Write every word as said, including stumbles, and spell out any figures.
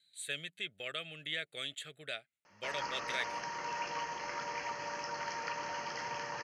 ସେମିତି ବଡ଼ ମୁଣ୍ଡିଆ କଇଁଛଗୁଡ଼ା ବଡ଼ ବଦ୍ରାଗୀ।